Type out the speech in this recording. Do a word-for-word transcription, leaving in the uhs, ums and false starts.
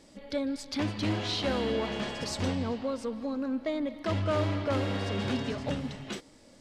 Dance tends to show the swinger was a one and then a go, go, go. So leave your old